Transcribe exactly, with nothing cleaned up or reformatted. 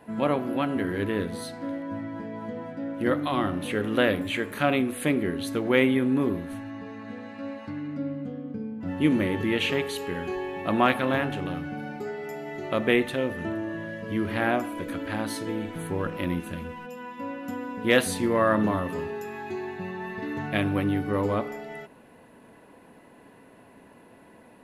What a wonder it is. Your arms, your legs, your cunning fingers, the way you move. You may be a Shakespeare, a Michelangelo, a Beethoven. You have the capacity for anything. Yes, you are a marvel. And when you grow up,